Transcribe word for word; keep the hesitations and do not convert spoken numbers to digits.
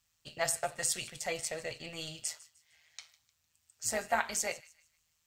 sweetness of the sweet potato that you need. So that is it